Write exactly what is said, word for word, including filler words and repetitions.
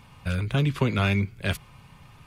uh, ninety point nine F